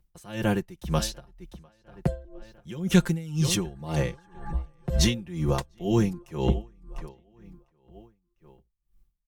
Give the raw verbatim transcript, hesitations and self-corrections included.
支えられてきました。よんひゃくねん以上前、人類は望遠鏡